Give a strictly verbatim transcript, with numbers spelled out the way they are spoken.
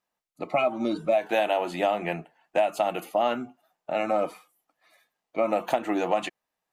The problem is back then I was young and that sounded fun. I don't know if going to a country with a bunch of